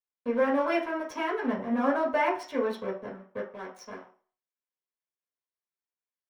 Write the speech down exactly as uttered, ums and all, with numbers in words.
He ran away from the tenement, and Arnold Baxter was with him with that son.